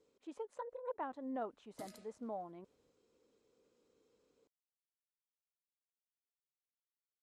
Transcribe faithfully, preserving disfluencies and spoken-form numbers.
She said something about a note you sent her this morning.